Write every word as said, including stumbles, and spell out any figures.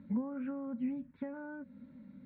Aujourd'hui, tiens,